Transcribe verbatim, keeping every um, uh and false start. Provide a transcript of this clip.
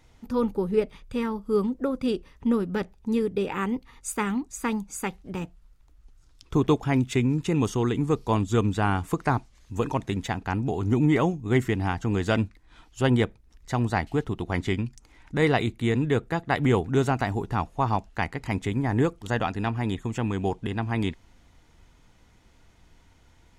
thôn của huyện theo hướng đô thị nổi bật như đề án sáng, xanh, sạch, đẹp. Thủ tục hành chính trên một số lĩnh vực còn rườm rà, phức tạp, vẫn còn tình trạng cán bộ nhũng nhiễu gây phiền hà cho người dân, doanh nghiệp trong giải quyết thủ tục hành chính. Đây là ý kiến được các đại biểu đưa ra tại Hội thảo khoa học cải cách hành chính nhà nước giai đoạn từ năm hai nghìn không trăm mười một đến năm hai nghìn